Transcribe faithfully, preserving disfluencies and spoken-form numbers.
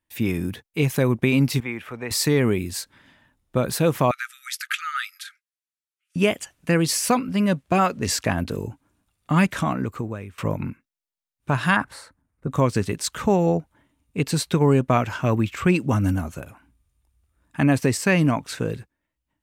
feud if they would be interviewed for this series, but so far they've always declined. Yet there is something about this scandal I can't look away from. Perhaps because at its core, it's a story about how we treat one another. And as they say in Oxford,